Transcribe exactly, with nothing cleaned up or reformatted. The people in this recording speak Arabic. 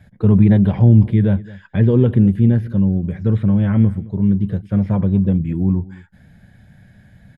كانوا بينجحوهم كده. عايز اقول لك ان في ناس كانوا بيحضروا ثانويه عامه في الكورونا دي، كانت سنه صعبه جدا بيقولوا.